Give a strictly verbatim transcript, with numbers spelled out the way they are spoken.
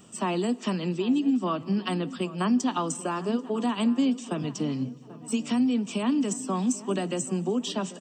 Zeile kann in wenigen Worten eine prägnante Aussage oder ein Bild vermitteln. Sie kann den Kern des Songs oder dessen Botschaft